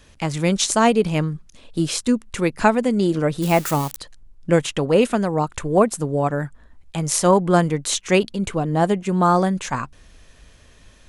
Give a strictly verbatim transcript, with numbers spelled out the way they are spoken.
As Wrench sighted him, he stooped to recover the needler he had dropped, lurched away from the rock towards the water, and so blundered straight into another Jumalan trap.